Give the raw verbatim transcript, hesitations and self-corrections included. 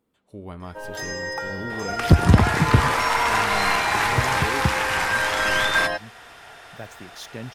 H och M Axel That's the extension.